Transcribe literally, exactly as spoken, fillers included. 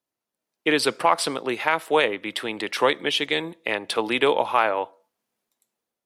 It is approximately halfway between Detroit, Michigan and Toledo, Ohio.